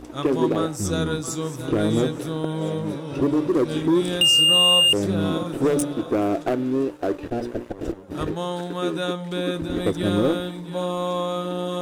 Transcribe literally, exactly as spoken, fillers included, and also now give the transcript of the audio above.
اما من سر سفره تو خیلی اصراف کردم، اما اومدم بهت بگم با